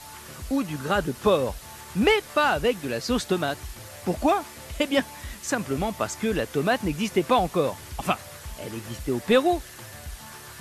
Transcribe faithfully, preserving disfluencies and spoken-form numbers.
ou du gras de porc, mais pas avec de la sauce tomate. Pourquoi? Eh bien, simplement parce que la tomate n'existait pas encore. Enfin, elle existait au Pérou,